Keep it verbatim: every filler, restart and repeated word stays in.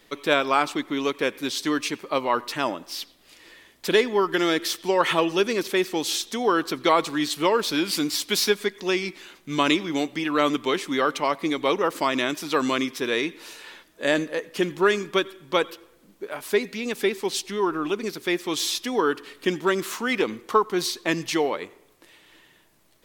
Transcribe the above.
Looked at, last week we looked at the stewardship of our talents. Today we're going to explore how living as faithful stewards of God's resources, and specifically money, we won't beat around the bush, we are talking about our finances, our money today, and can bring, but but faith, being a faithful steward or living as a faithful steward can bring freedom, purpose, and joy.